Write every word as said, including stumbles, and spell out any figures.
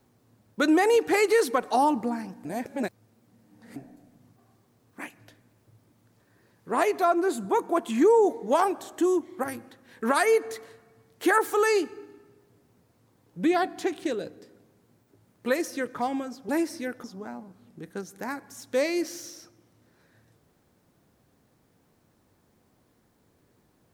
with many pages, but all blank. Write. Write on this book what you want to write. Write carefully. Be articulate. Place your commas, place your commas well, because that space